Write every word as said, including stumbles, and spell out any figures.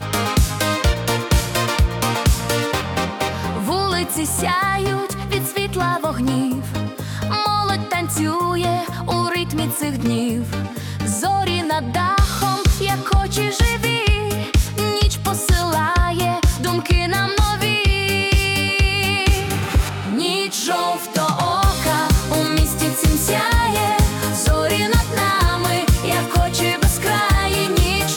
Вулиці сяють від світла вогнів, молодь танцює у ритмі цих днів. Зорі над дахом, як очі живі, ніч посилає думки нам нові. Ніч жовтоока у місті цім сяє, зорі над нами, як очі безкраї. Ніч